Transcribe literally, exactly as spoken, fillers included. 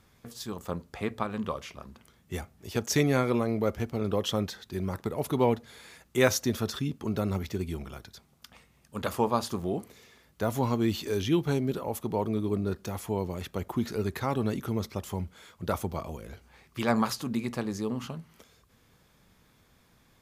Geschäftsführer von PayPal in Deutschland. Ja, ich habe zehn Jahre lang bei PayPal in Deutschland den Markt mit aufgebaut. Erst den Vertrieb und dann habe ich die Region geleitet. Und davor warst du wo? Davor habe ich äh, Giropay mit aufgebaut und gegründet. Davor war ich bei Q X L Ricardo, einer E-Commerce-Plattform, und davor bei A O L. Wie lange machst du Digitalisierung schon?